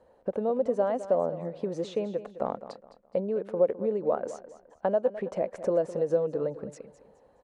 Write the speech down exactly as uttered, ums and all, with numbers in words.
But the moment his eyes fell on her, he was ashamed of the thought, and knew it for what it really was, another pretext to lessen his own delinquency.